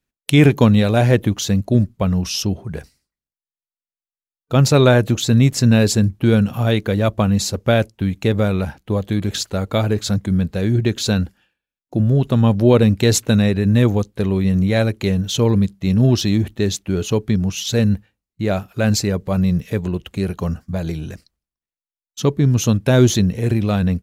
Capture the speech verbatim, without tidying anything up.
Kirkon ja lähetyksen kumppanuussuhde. Kansanlähetyksen itsenäisen työn aika Japanissa päättyi keväällä tuhatyhdeksänsataakahdeksankymmentäyhdeksän, kun muutaman vuoden kestäneiden neuvottelujen jälkeen solmittiin uusi yhteistyösopimus sen ja Länsi-Japanin Evolut-kirkon välille. Sopimus on täysin erilainen